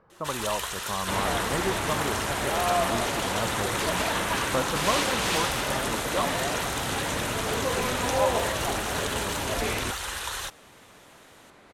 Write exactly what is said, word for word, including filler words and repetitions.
somebody else to come on. Maybe it's somebody who's but the most important thing is don't.